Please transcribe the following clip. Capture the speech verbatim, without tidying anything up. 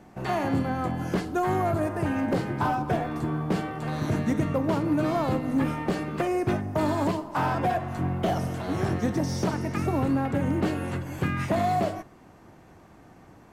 And now, don't worry, baby, I bet you get the one that loves you, baby. Oh, I bet yes, you just shock it for now, baby. Hey.